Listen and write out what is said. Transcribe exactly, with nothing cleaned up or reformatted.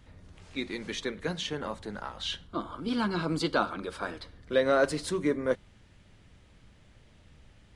Geht Ihnen bestimmt ganz schön auf den Arsch. Oh, wie lange haben Sie daran gefeilt? Länger, als ich zugeben möchte.